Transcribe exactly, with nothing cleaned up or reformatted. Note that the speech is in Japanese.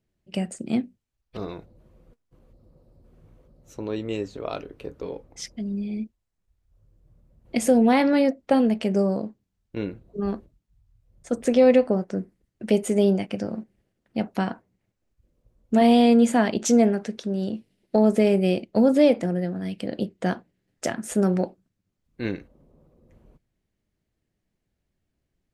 やつね。うん。そのイメージはあるけど、確かにね。え、そう、前も言ったんだけど、うん。この卒業旅行と別でいいんだけど、やっぱ前にさ、いちねんの時に大勢で、大勢ってほどでもないけど行ったじゃん、スノボ。うん。